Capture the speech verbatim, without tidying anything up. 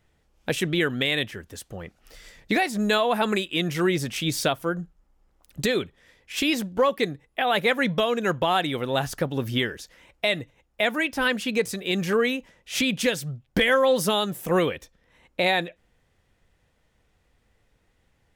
I should be your manager at this point. You guys know how many injuries that she suffered? Dude, she's broken like every bone in her body over the last couple of years. And every time she gets an injury, she just barrels on through it. And